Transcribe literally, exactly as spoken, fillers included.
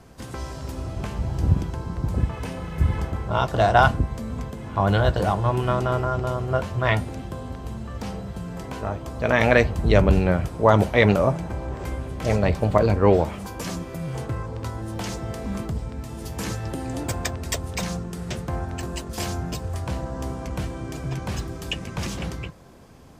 Đó, cứ để đó, hồi nữa nó tự động nó nó nó nó nó, nó, nó ăn. Rồi cho nó ăn ở đây. Giờ mình qua một em nữa. Em này không phải là rùa.